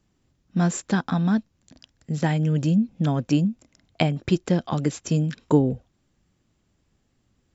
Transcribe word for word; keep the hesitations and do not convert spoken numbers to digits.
Mustaq Ahmad Zainudin Nordin and Peter Augustine Goh